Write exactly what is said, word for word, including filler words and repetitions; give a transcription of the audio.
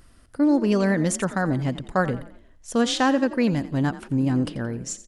Colonel Wheeler and Mister Harmon had departed, so a shout of agreement went up from the young Careys.